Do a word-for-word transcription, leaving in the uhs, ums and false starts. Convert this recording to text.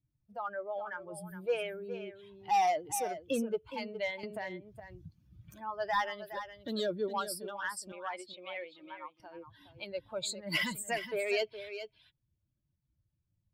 on her own and was very uh, sort of independent and, and and all of that. And if any of you wants to know, ask me, why did she marry him? And I'll tell you in the question and answer period.